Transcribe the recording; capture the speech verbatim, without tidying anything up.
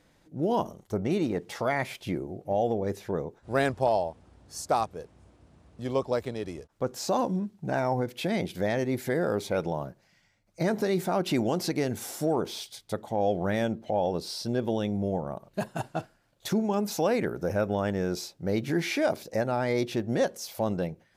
One, the media trashed you all the way through. Rand Paul, stop it. You look like an idiot. But some now have changed. Vanity Fair's headline. Anthony Fauci once again forced to call Rand Paul a sniveling moron. Two months later, the headline is, major shift. N I H admits funding